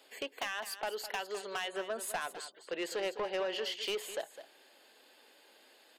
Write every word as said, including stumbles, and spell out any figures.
eficaz para os casos mais avançados, por isso recorreu à justiça.